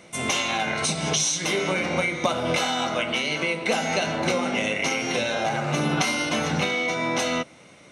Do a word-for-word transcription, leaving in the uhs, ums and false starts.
Живы мы пока в небе, как огонь.